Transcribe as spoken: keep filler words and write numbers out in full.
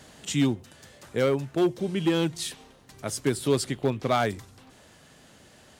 tio. É um pouco humilhante as pessoas que contraem